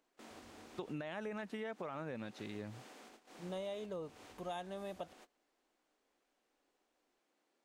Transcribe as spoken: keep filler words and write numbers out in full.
तो नया लेना चाहिए या पुराना लेना चाहिए? नया ही लो, पुराने में पता